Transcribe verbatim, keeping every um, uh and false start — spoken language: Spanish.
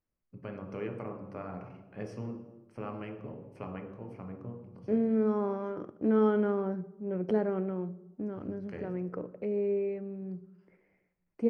Bueno, te voy a preguntar, ¿es un flamenco, flamenco, flamenco? No sé. No, no, no, no, claro, no, no, no es Ok. un flamenco. Em,